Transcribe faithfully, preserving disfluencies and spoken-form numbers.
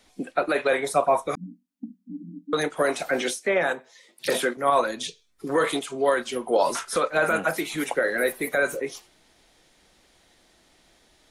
like letting yourself off the hook. Really important to understand and to acknowledge working towards your goals. So that's, mm. that's a huge barrier. And I think that is a